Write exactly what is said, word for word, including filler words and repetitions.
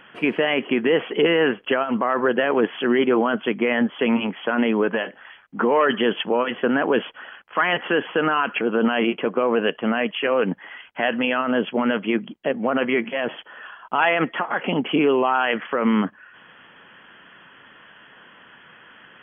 Thank you, thank you. This is John Barber. That was Sarita once again singing Sunny with that gorgeous voice. And that was Francis Sinatra the night he took over the Tonight Show and had me on as one of you, one of your guests. I am talking to you live from